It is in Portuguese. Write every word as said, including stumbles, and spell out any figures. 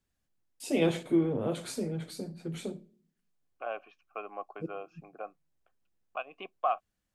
Sim, acho que, acho que sim, acho que sim, cem por cento. Ah, é fixe de fazer uma coisa assim grande. Mano, e tipo, pá.